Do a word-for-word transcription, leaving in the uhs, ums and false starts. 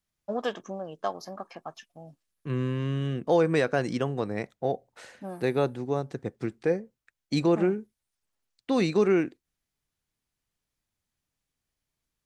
경우들도 분명히 있다고 생각해가지고. 음, 어, 그러면 약간 이런 거네. 어, 응, 내가 누구한테 베풀 때 응. 이거를 또 이거를